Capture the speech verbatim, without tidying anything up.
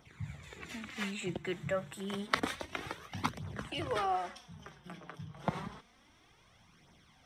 He's a good doggy. You are.